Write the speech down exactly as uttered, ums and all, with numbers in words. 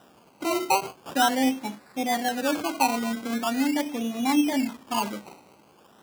Frente su alerta, pero regresa para el enfrentamiento culminante en los calles.